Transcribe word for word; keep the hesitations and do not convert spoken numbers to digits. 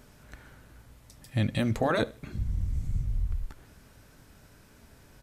and import it.